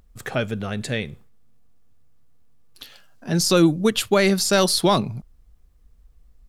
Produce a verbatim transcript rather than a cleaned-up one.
of COVID nineteen. And so which way have sales swung?